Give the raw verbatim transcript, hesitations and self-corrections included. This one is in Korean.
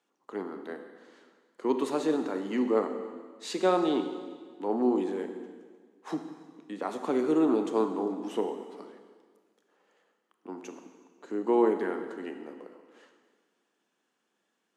그랬는데 그것도 사실은 다 이유가 시간이 너무 이제 훅 야속하게 흐르면 저는 너무 무서워요. 사실 너무 좀 그거에 대한 그게 있나 봐요.